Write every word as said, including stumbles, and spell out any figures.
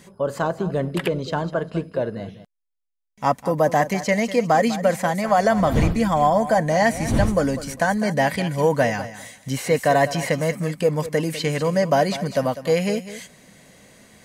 और साथ ही घंटी के निशान पर क्लिक कर दें। आपको बताते चलें कि बारिश बरसाने वाला मगरिबी हवाओं का नया सिस्टम बलूचिस्तान में दाखिल हो गया, जिससे कराची समेत मुल्क के मुख्तलिफ शहरों में बारिश मुतवक्के है।